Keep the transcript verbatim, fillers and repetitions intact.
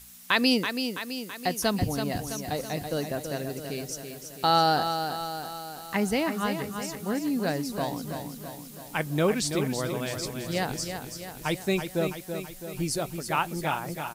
I mean, I mean, I mean, at some point, some yes. Point, I, I feel like that's got to be the case. Uh, uh, Isaiah Hodgins, where do you guys fall in? I've noticed him more the last few years. Yeah, yeah. I think the he's a forgotten guy.